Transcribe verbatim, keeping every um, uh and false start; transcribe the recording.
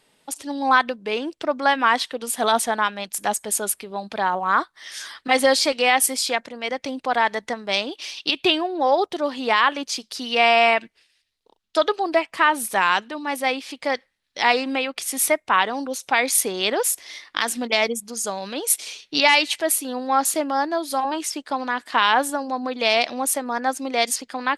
Mostra um lado bem problemático dos relacionamentos das pessoas que vão pra lá. Mas eu cheguei a assistir a primeira temporada também. E tem um outro reality que é todo mundo é casado, mas aí fica. Aí meio que se separam dos parceiros, as mulheres dos homens. E aí, tipo assim, uma semana os homens ficam na casa, uma mulher, uma semana as mulheres ficam na